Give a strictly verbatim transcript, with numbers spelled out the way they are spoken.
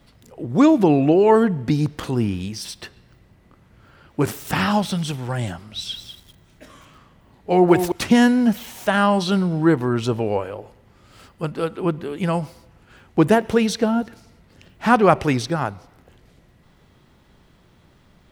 Will the Lord be pleased with thousands of rams or with ten thousand rivers of oil? Would, would, you know, would that please God? How do I please God?